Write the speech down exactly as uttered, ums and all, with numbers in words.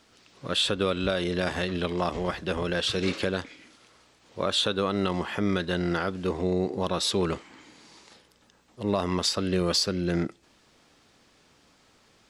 وأشهد أن لا إله إلا الله وحده لا شريك له وأشهد أن محمدًا عبده ورسوله. اللهم صل وسلم